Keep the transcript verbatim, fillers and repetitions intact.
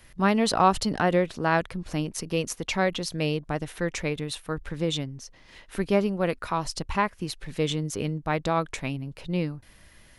Miners often uttered loud complaints against the charges made by the fur traders for provisions, forgetting what it cost to pack these provisions in by dog train and canoe.